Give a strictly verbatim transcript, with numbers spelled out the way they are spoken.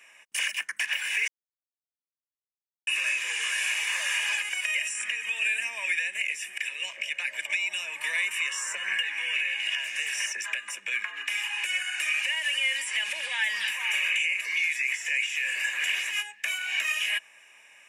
Yes, good morning. How are we then? It is Clock. You're back with me, Niall Gray, for your Sunday morning, and this is Spencer Boone. Birmingham's number one hit music station.